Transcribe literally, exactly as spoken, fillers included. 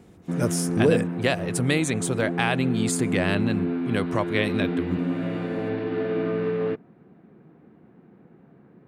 That's and lit. Then, yeah, it's amazing. So they're adding yeast again and, you know, propagating that.